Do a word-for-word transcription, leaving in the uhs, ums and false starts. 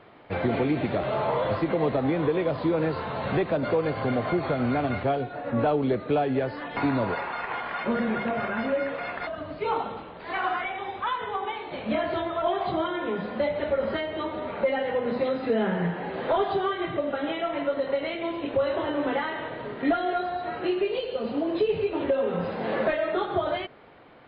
Acción política, así como también delegaciones de cantones como Juján, Naranjal, Daule, Playas y Novo. Trabajaremos arduamente. Ya son ocho años de este proceso de la Revolución Ciudadana. Ocho años, compañeros, en donde tenemos y podemos enumerar logros infinitos, muchísimos logros, pero no podemos